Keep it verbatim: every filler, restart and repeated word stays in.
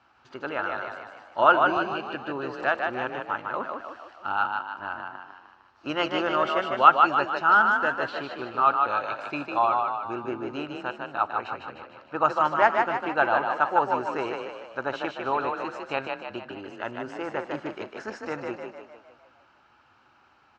analyze. All we need to do is that we have to find out uh, uh, in a given ocean what is the chance that the ship will not uh, exceed or will be within certain operation limit. Because from that you can figure out, suppose you say that the ship roll exceeds ten degrees and you say that if it exceeds ten degrees,